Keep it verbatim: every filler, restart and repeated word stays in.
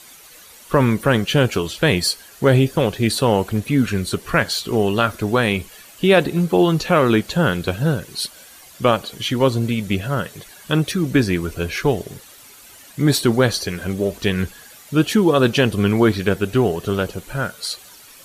From Frank Churchill's face, where he thought he saw confusion suppressed or laughed away, he had involuntarily turned to hers. But she was indeed behind, and too busy with her shawl. Mister Weston had walked in. The two other gentlemen waited at the door to let her pass.